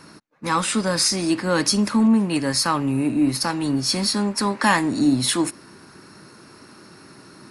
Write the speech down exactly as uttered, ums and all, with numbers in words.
描述的是一个精通命理的少女与算命先生周干以术